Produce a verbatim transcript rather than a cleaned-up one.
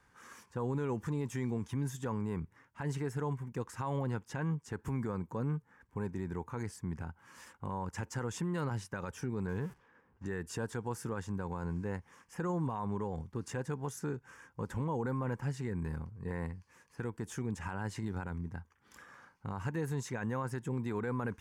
자, 오늘 오프닝의 주인공 김수정님, 한식의 새로운 품격 사홍원 협찬 제품 교환권 보내드리도록 하겠습니다. 어, 자차로 십 년 하시다가 출근을 이제 지하철 버스로 하신다고 하는데 새로운 마음으로 또 지하철 버스 어, 정말 오랜만에 타시겠네요. 예, 새롭게 출근 잘 하시기 바랍니다. 어, 하대순 씨가 안녕하세요 쫑디, 오랜만에